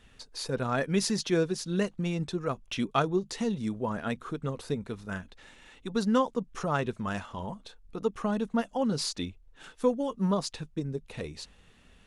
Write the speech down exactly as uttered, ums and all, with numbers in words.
said I. "Missus Jervis, let me interrupt you. I will tell you why I could not think of that. It was not the pride of my heart, but the pride of my honesty. For what must have been the case?